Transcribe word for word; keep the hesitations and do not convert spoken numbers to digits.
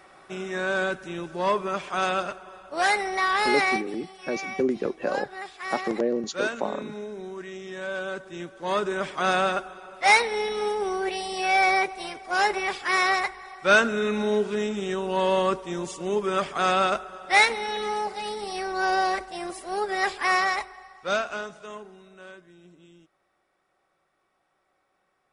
Felicity has Billy Goat Hill after Wayland's Goat Farm. فالمغيرات صبحا فالمغيرات صبحا فأثرن به